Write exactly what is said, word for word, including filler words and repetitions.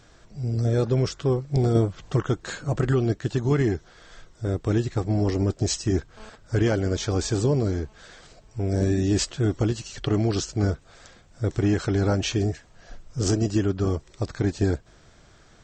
Я думаю, что только к определенной категории политиков мы можем отнести реальное начало сезона. Есть политики, которые мужественно приехали раньше, за неделю до открытия